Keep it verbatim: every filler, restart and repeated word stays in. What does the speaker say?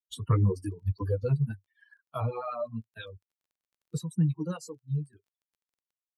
что прогноз сделал неблагодарно, а, собственно, никуда особо не идет.